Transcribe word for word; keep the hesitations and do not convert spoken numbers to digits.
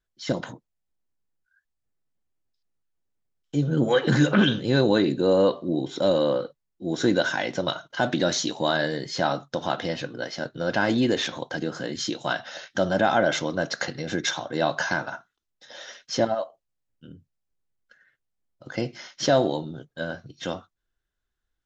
小朋友，因为我有个因为我有一个五呃五岁的孩子嘛，他比较喜欢像动画片什么的，像哪吒一的时候他就很喜欢，到哪吒二的时候那肯定是吵着要看了。像嗯，OK，像我们呃，你说。